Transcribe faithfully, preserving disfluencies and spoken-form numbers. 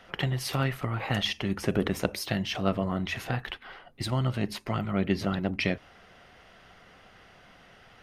Actinide for a hash to exhibit a substantial avalanche effect is one of its primary design objectives.